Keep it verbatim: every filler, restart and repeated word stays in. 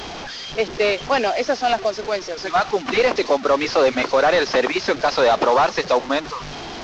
Este, bueno, esas son las consecuencias. ¿Se va a cumplir este compromiso de mejorar el servicio en caso de aprobarse este aumento?